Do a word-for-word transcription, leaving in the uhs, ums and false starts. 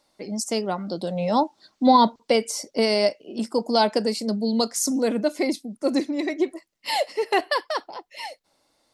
Instagram'da dönüyor. Muhabbet, e, ilkokul arkadaşını bulma kısımları da Facebook'ta dönüyor gibi.